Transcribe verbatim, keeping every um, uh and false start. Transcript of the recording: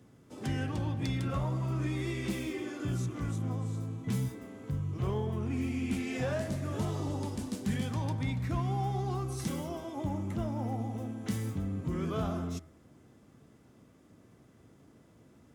It'll be lonely this Christmas, lonely echo. It'll be cold, so cold without you.